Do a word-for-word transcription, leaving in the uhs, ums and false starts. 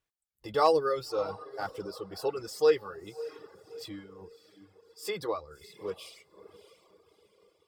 the Dolorosa, after this, would be sold into slavery to sea dwellers, which